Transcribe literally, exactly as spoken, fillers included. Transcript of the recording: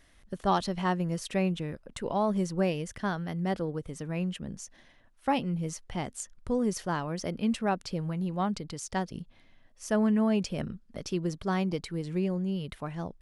The thought of having a stranger to all his ways come and meddle with his arrangements, frighten his pets, pull his flowers, and interrupt him when he wanted to study, so annoyed him that he was blinded to his real need for help.